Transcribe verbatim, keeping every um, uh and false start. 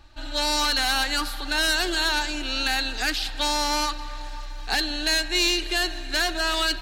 لا يصلاها إلا الأشقى الذي كذب وتولى.